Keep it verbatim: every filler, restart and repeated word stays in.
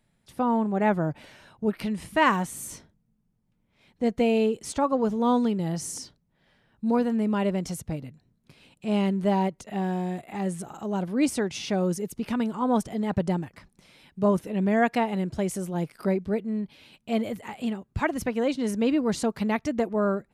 phone, whatever, would confess that they struggle with loneliness more than they might have anticipated. And that, uh, as a lot of research shows, it's becoming almost an epidemic, both in America and in places like Great Britain. And, it, you know, part of the speculation is maybe we're so connected that we're